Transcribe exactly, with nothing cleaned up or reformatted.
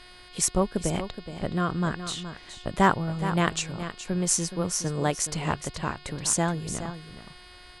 He spoke a bit, spoke a bit but not much. But, not much. but that were only that natural, natural, for Missus Wilson, Missus Wilson likes to have the talk to herself, you know.